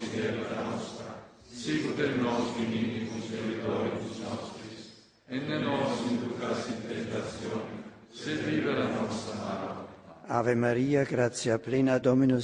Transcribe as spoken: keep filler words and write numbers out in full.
miseria nostra, sicut et nos diminibus debitoribus nostris, et ne nos inducas in tentazione, sed libera nos a malo. Ave Maria, gratia plena, Dominus